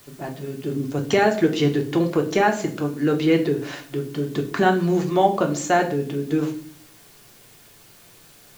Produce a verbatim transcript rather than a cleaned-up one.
De, de podcast, l'objet de ton podcast, c'est l'objet de, de, de, de plein de mouvements comme ça, de, de, de